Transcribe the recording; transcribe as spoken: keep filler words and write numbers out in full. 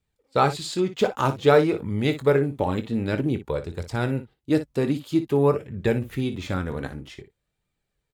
ژاسہِ سۭتۍ چھِ اتھ جایہِ میک برنی پوینٹ نرمی پٲدٕ گژھان یتھ تٲریخی طور ڈنفی نشانہٕ ونان چھِ ۔